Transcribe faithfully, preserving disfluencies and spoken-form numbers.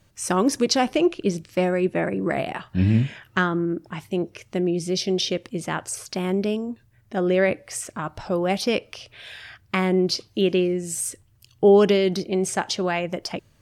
songs, which I think is very, very rare. Mm-hmm. Um, I think the musicianship is outstanding. The lyrics are poetic, and it is ordered in such a way that takes